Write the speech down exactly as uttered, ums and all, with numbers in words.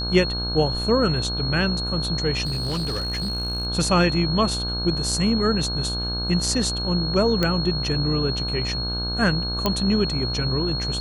Yet, while thoroughness demands concentration in one direction, society must, with the same earnestness, insist on well-rounded general education and continuity of general interest